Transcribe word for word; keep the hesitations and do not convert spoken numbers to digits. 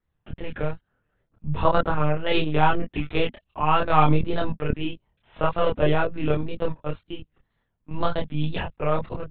भवतः रैल्यान टिकेट् आगामिदिनं प्रति सफलतया विलम्बितम् अस्ति। महती यात्रा भवति।